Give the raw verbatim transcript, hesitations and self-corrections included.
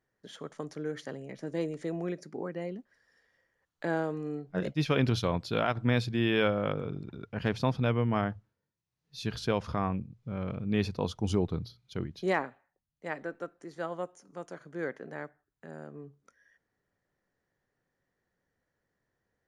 een soort van teleurstelling heerst. Dat weet ik niet, vind ik moeilijk te beoordelen. Um, ja, het is wel interessant. Uh, eigenlijk mensen die uh, er geen verstand van hebben, maar zichzelf gaan uh, neerzetten als consultant, zoiets. Ja, ja dat, dat is wel wat, wat er gebeurt. En daar... Um,